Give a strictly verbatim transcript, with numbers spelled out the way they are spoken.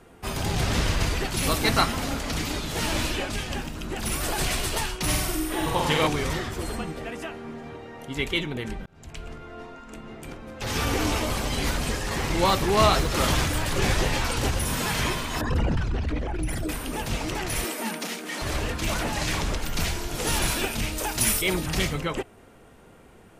너 깼다. 덕법 제거하고요. 이제 깨주면 됩니다. 들어와 들어와 이겼다. 게임은 굉장히 경쾌하고